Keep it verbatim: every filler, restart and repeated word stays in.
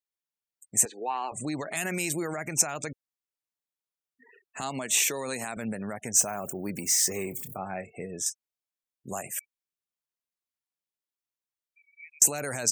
He says, while if we were enemies, we were reconciled to God. How much surely having been reconciled will we be saved by his life? This letter has